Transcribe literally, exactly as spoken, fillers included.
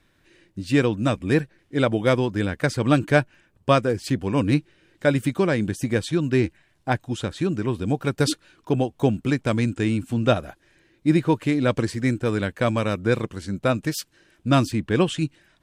Gerald Nadler, el abogado de la Casa Blanca, Pat Cipollone, calificó la investigación de acusación de los demócratas como completamente infundada y dijo que la presidenta de la Cámara de Representantes, Nancy Pelosi,